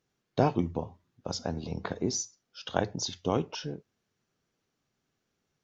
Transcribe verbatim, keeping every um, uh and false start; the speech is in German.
Darüber, was ein Lenker ist, streiten sich deutsche